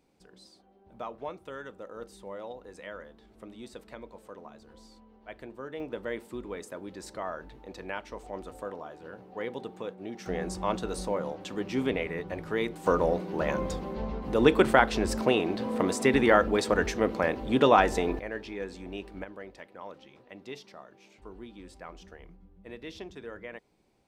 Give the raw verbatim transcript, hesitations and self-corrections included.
About one-third of the Earth's soil is arid from the use of chemical fertilizers. By converting the very food waste that we discard into natural forms of fertilizer, we're able to put nutrients onto the soil to rejuvenate it and create fertile land. The liquid fraction is cleaned from a state-of-the-art wastewater treatment plant utilizing Anaergia's unique membrane technology and discharged for reuse downstream. In addition to the organic